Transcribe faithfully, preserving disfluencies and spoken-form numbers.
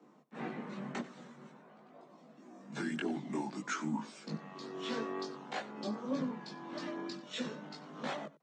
They don't know the truth.